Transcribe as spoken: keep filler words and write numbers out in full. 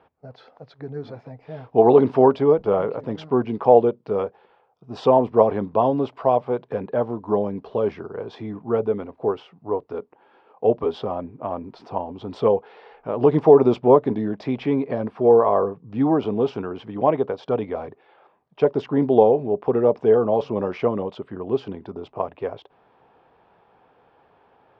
That's that's good news, I think. Yeah. Well, we're looking forward to it. Uh, I think Spurgeon called it, uh, the Psalms brought him boundless profit and ever-growing pleasure as he read them and, of course, wrote that opus on, on Psalms. And so uh, looking forward to this book and to your teaching. And for our viewers and listeners, if you want to get that study guide, check the screen below. We'll put it up there and also in our show notes if you're listening to this podcast.